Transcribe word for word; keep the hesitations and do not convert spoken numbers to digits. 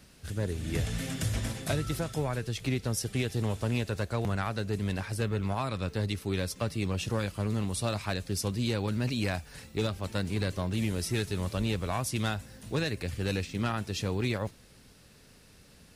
إخباري. الاتفاق على تشكيل تنسيقية وطنية تتكون من عدد من أحزاب المعارضة تهدف إلى إسقاط مشروع قانون المصالحة الاقتصادية والمالية، إضافة إلى تنظيم مسيرة وطنية بالعاصمة، وذلك خلال اجتماع تشاوري